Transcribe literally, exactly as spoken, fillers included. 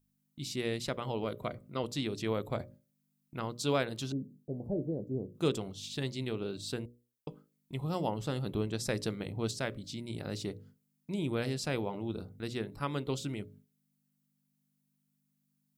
一些下班后的外快，那我自己有接外快，然后之外呢，就是我们开始分享这种各种现金流的生，你会看网络上有很多人在晒正美或者晒比基尼啊那些，你以为那些晒网络的那些人，他们都是免